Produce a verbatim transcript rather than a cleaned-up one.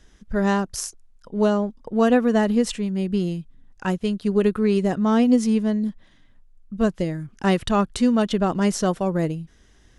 Perhaps, well, whatever that history may be, I think you would agree that mine is even... But there, I've talked too much about myself already.